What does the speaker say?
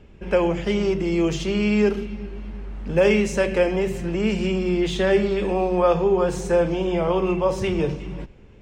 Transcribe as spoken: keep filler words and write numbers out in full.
التوحيد يشير ليس كمثله شيء وهو السميع البصير.